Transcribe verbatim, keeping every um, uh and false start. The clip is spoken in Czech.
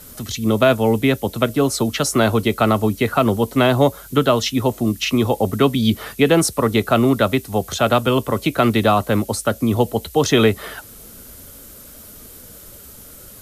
V říjnové volbě potvrdil současného děkana Vojtěcha Novotného do dalšího funkčního období. Jeden z proděkanů, David Vopřada, byl protikandidátem, ostatního podpořili.